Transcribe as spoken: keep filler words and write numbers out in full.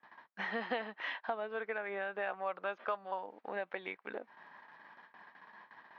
Jamás porque la vida de amor no es como una película.